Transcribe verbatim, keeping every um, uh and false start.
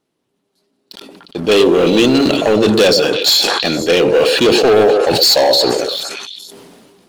They were men of the desert, and they were fearful of sorcerers.